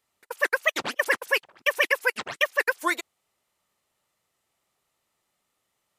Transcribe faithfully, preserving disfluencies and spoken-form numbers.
Freak